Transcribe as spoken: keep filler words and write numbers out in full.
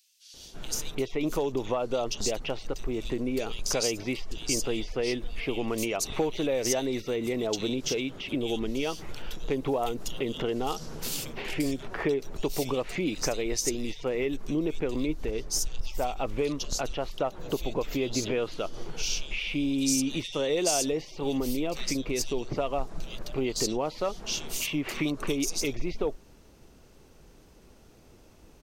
Este încă o dovadă de această prietenie care există între Israel și România. Forțele aeriane israeliene au venit aici, în România, pentru a antrena, fiindcă topografie care este în Israel nu ne permite să avem această topografie diversă. Și Israel a ales România fiindcă este o țară prietenoasă și fiindcă există o